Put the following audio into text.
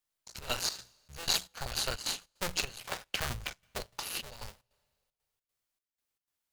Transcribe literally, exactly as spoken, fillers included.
Thus, this process, which is termed bulk flow.